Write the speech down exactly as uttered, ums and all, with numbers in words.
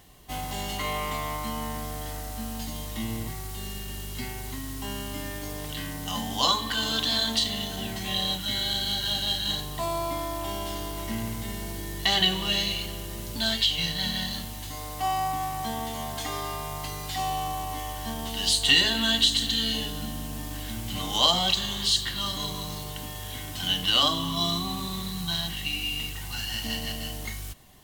Anyway, not yet. There's too much to do, and the water's cold, and I don't want